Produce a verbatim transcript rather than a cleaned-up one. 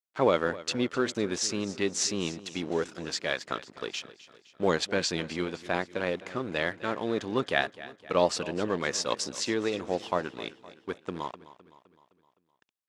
However, to me personally, the scene did seem to be worth undisguised contemplation, more especially in view of the fact that I had come there not only to look at, but also to number myself sincerely and wholeheartedly with the mob.